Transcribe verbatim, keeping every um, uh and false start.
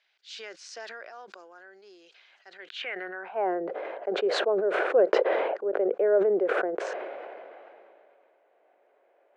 She had set her elbow on her knee and her chin in her hand, and she swung her foot with an air of indifference.